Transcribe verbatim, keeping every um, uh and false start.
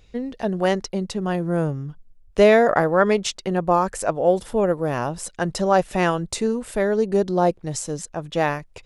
and went into my room. There I rummaged in a box of old photographs until I found two fairly good likenesses of Jack.